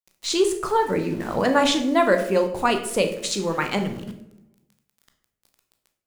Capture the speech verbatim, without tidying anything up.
She's clever, you know, and I should never feel quite safe if she were my enemy."